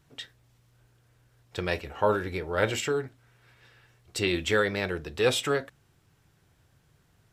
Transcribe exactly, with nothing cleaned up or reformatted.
to make it harder to get registered, to gerrymander the district.